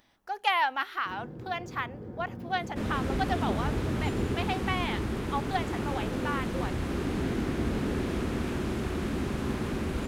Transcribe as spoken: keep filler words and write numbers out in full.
ก็แกมาหาเพื่อนฉันว่าเพื่อนฉันทำแล้วก็จะบอกว่าแบบไม่ให้แม่เอาเพื่อนฉันมาไว้ที่บ้านด้วย